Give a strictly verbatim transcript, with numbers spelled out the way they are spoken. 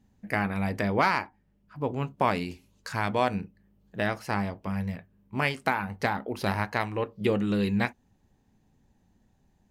การอะไรแต่ว่าเขาบอกว่ามันปล่อยคาร์บอนไดออกไซด์ออกมาเนี่ยไม่ต่างจากอุตสาหกรรมรถยนต์เลยนัก